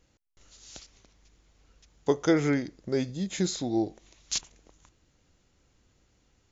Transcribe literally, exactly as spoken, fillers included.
покажи найди число